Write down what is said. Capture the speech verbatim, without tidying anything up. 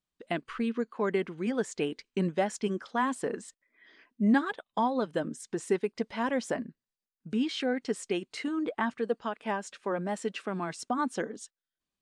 and pre-recorded real estate investing classes, not all of them specific to Patterson. Be sure to stay tuned after the podcast for a message from our sponsors.